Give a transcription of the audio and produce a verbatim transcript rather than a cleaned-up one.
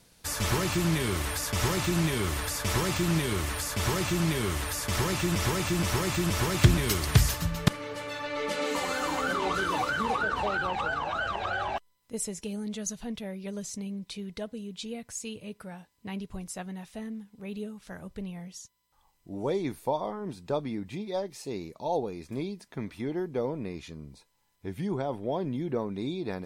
Breaking news, breaking news, breaking news, breaking news, breaking, breaking, breaking, breaking news. This is Galen Joseph Hunter. You're listening to W G X C Acra, ninety point seven F M, radio for open ears. Wave Farms W G X C always needs computer donations. If you have one you don't need and